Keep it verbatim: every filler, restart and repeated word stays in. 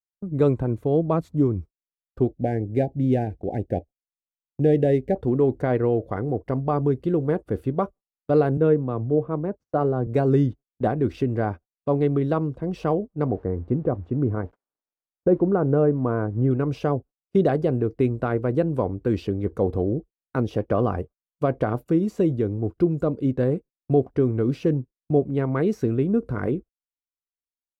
gần thành phố Basjun, thuộc bang Gabia của Ai Cập. Nơi đây cách thủ đô Cairo khoảng một trăm ba mươi ki lô mét về phía bắc và là nơi mà Mohammed Salah Ghali đã được sinh ra vào ngày mười lăm tháng sáu năm một nghìn chín trăm chín mươi hai. Đây cũng là nơi mà nhiều năm sau, khi đã giành được tiền tài và danh vọng từ sự nghiệp cầu thủ, anh sẽ trở lại và trả phí xây dựng một trung tâm y tế, một trường nữ sinh, một nhà máy xử lý nước thải